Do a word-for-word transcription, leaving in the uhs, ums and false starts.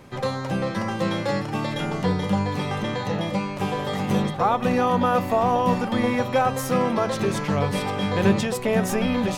It's probably all my fault that we have got so much distrust, and it just can't seem to